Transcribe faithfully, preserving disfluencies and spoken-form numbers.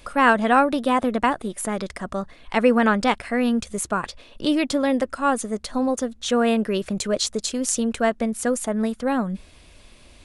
crowd had already gathered about the excited couple, everyone on deck hurrying to the spot, eager to learn the cause of the tumult of joy and grief into which the two seemed to have been so suddenly thrown.